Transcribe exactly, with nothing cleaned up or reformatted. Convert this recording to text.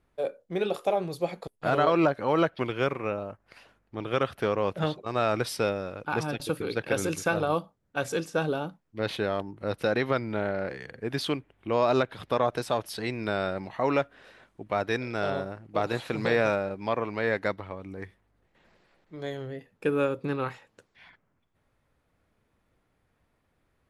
مين اللي اخترع المصباح انا اقول الكهربائي؟ لك اقول لك من غير من غير اختيارات، عشان اه. انا لسه لسه كنت هشوف مذاكر اسئلة البتاع سهلة ده. اهو، اسئلة سهلة ها. ماشي يا عم. آه، تقريبا آه، اديسون، اللي هو قال لك اخترع تسعة وتسعين آه، محاولة، وبعدين اه آه، بعدين في المية مرة المية جابها ولا ايه؟ مية مية كده، اتنين واحد.